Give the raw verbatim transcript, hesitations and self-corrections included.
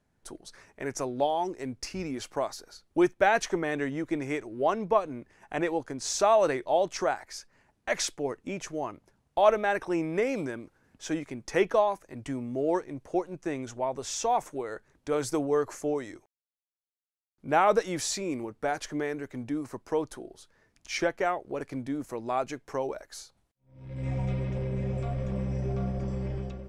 tools, and it's a long and tedious process. With Batch Commander, you can hit one button and it will consolidate all tracks, export each one, automatically name them so you can take off and do more important things while the software does the work for you. Now that you've seen what Batch Commander can do for Pro Tools, check out what it can do for Logic Pro X.